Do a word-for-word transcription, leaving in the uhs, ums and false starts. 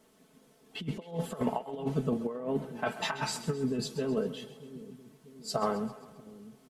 People from all over the world have passed through this village, son.